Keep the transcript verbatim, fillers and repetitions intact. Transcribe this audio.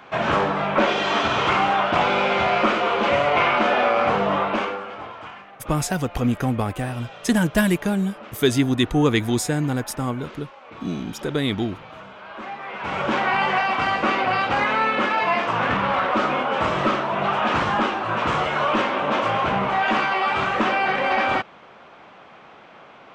Vous pensez à votre premier compte bancaire, là? Tu sais, dans le temps à l'école, là, vous faisiez vos dépôts avec vos scènes dans la petite enveloppe. Là. Hum, c'était bien beau.